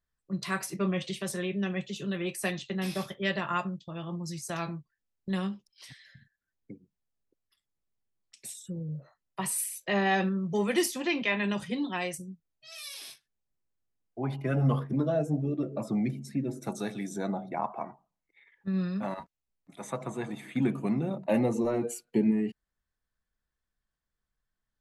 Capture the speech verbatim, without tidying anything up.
Und tagsüber möchte ich was erleben, da möchte ich unterwegs sein. Ich bin dann doch eher der Abenteurer, muss ich sagen. Ne? So, was, ähm, wo würdest du denn gerne noch hinreisen? Wo ich gerne noch hinreisen würde, also mich zieht es tatsächlich sehr nach Japan. Mhm. Äh, das hat tatsächlich viele Gründe. Einerseits bin ich